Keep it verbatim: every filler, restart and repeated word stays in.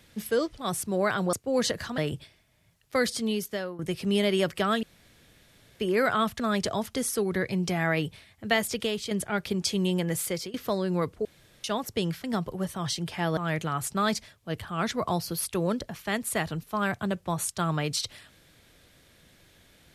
Full plus more and will sport comedy. First news though, the community of Galway fear after night of disorder in Derry. Investigations are continuing in the city following reports of shots being fired up with Oshinkella fired last night, while cars were also stoned, a fence set on fire and a bus damaged.